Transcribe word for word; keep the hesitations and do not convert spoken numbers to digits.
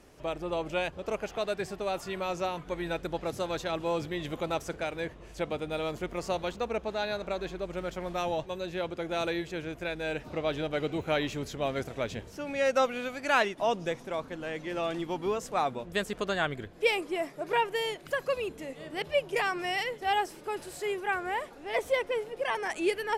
Bardzo dobrze. No trochę szkoda tej sytuacji Maza. Powinien nad tym popracować albo zmienić wykonawcę karnych. Trzeba ten element wypracować. Dobre podania, naprawdę się dobrze mecz oglądało. Mam nadzieję, aby tak dalej. Myślę, że trener prowadzi nowego ducha i się utrzymamy w Ekstraklasie. W sumie dobrze, że wygrali. Oddech trochę dla Jagiellonii, bo było słabo. Więcej podaniami gry. Pięknie, naprawdę znakomity. Lepiej gramy. Teraz w końcu strzeli bramę. Wersja jakaś wygrana i jedenaście